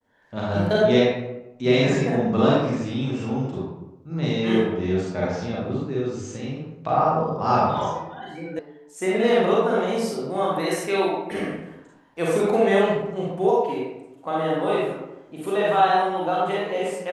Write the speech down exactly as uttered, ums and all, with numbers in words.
Aham. E Então, é, e aí, assim, com um blankzinho junto. Meu Deus, cara, assim, ó, dos deuses, sem palavras. não, imagina. Você me lembrou também isso, uma vez que eu, eu fui comer um, um poke com a minha noiva e fui levar ela num lugar onde eles